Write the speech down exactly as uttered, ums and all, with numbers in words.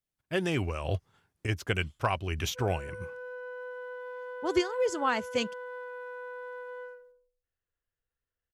And they will. It's going to probably destroy him. Well, the only reason why I think